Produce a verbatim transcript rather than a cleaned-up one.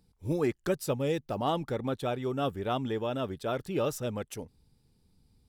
હું એક જ સમયે તમામ કર્મચારીઓના વિરામ લેવાના વિચારથી અસહમત છું.